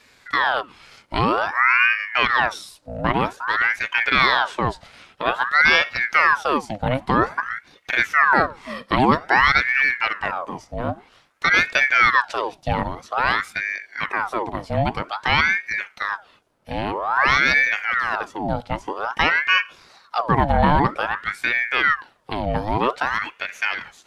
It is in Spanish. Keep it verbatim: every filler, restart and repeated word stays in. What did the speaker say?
Ellos, varios verás entre ellos. Vamos a poner entonces, con esto, resumo. Hay dos poderes importantes, ¿no? Tenés tanto derecho e izquierdo, ¿sabes? La concentración de capital está en las industrias y de tiempo, o por otro lado, lo que representan los derechos universales.